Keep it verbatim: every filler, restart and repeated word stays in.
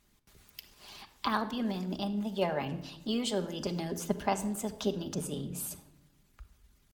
Albumin in the urine usually denotes the presence of kidney disease.